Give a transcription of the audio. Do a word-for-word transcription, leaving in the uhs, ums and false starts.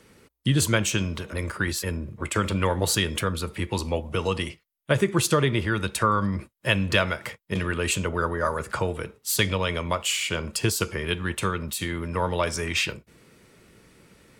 You just mentioned an increase in return to normalcy in terms of people's mobility. I think we're starting to hear the term endemic in relation to where we are with COVID, signaling a much anticipated return to normalization.